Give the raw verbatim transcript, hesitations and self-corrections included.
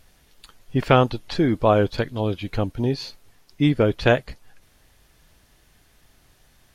He founded two biotechnology companies, Evotec